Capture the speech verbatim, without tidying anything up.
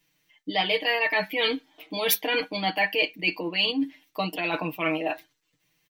La letra de la canción muestran un ataque de Cobain contra la conformidad.